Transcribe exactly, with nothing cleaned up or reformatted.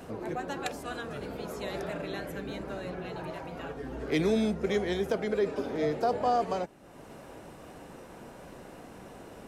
¿A cuántas personas beneficia este relanzamiento del Pleno Ibirá-Pitá? En, un, en esta primera etapa van a